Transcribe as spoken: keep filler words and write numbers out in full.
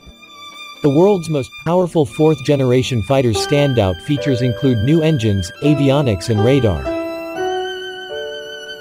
The world's most powerful fourth-generation fighter's standout features include new engines, avionics and radar.